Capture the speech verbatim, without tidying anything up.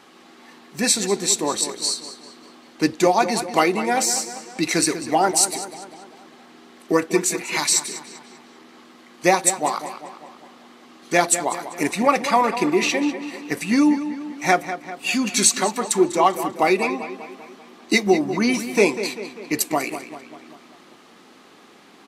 This is what the story says. The dog is biting us because it wants to, or it thinks it has to. That's why. That's why. And if you want to counter condition, if you have huge discomfort to a dog for biting, it will rethink its biting.